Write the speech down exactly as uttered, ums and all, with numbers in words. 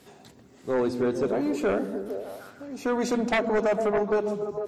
The Holy Spirit said, are you sure? Are you sure we shouldn't talk about that for a little bit?